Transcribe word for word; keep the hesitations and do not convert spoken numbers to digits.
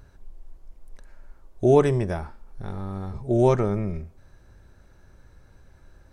오월입니다. 아, 오월은